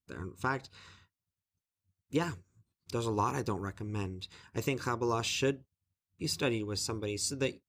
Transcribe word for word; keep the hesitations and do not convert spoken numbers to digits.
In fact, yeah, there's a lot I don't recommend. I think Kabbalah should be studied with somebody so that